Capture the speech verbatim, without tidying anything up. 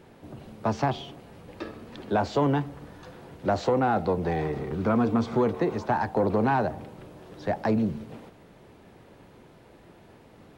pasar. La zona, la zona donde el drama es más fuerte, está acordonada. O sea, hay